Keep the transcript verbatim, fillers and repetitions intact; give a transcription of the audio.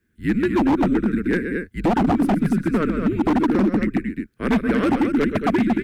என்னங்க ஊர்ல நடந்துருக்க இதோட பிசினஸ்க்கு நான் மூணு தொழில் ஆரம்பிச்சிட்டேன். ஆனா யாரும் கண்டுக்கவே இல்லை.